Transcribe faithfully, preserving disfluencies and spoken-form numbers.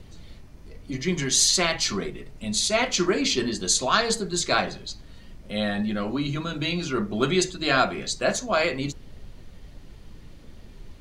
Your dreams are saturated, and saturation is the slyest of disguises. And you know, we human beings are oblivious to the obvious. That's why it needs